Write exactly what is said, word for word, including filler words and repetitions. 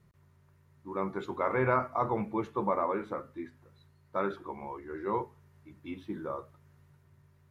Durante su carrera ha compuesto para varios artistas, tales como JoJo y Pixie Lott.